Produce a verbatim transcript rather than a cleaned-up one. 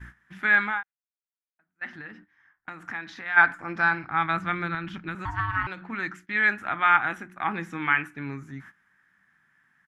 Film halt tatsächlich. Das ist kein Scherz. Und dann, aber es war mir dann schon, das ist eine coole Experience, aber es ist jetzt auch nicht so meins, die Musik.